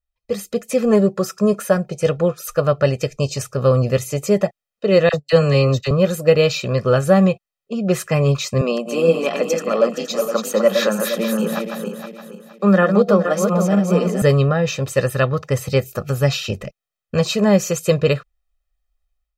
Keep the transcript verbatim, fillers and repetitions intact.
Перспективный выпускник Санкт-Петербургского политехнического университета, прирожденный инженер с горящими глазами и бесконечными идеями о технологическом совершенстве мира. Он работал в восьмом отделе, занимающемся разработкой средств защиты, начиная с систем перехвата